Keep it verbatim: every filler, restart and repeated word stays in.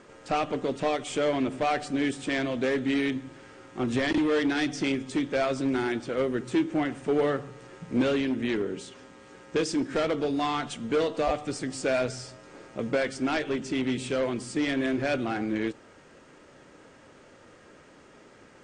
topical talk show on the Fox News Channel debuted on January nineteenth, two thousand nine to over two point four million viewers. This incredible launch built off the success of Beck's nightly T V show on C N N Headline News.